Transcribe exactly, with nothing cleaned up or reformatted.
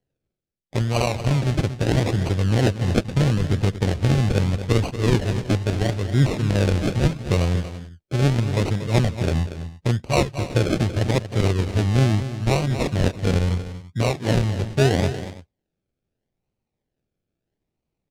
And while hundreds of thousands of Americans clamor to get their homeland first over with the revolutionary exile, Gordon wasn't one of them, in part because he had observed the new non-smart there not long before.